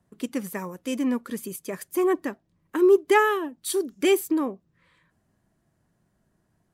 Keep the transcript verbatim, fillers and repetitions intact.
в залата и да не украси с тях сцената? Ами да, чудесно!